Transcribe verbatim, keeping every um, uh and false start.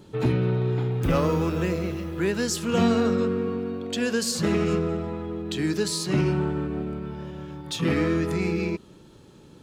Lonely rivers flow to the sea, to the sea, to the